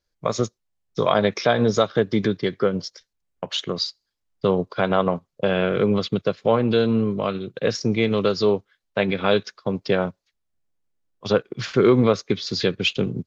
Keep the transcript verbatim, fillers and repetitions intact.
Was ist so eine kleine Sache, die du dir gönnst? Abschluss. So, keine Ahnung. Äh, irgendwas mit der Freundin, mal essen gehen oder so. Dein Gehalt kommt ja, oder für irgendwas gibst du es ja bestimmt.